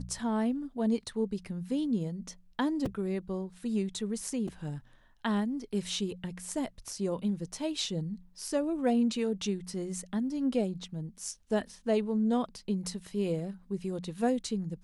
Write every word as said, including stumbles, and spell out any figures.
time when it will be convenient and agreeable for you to receive her, and if she accepts your invitation, so arrange your duties and engagements that they will not interfere with your devoting the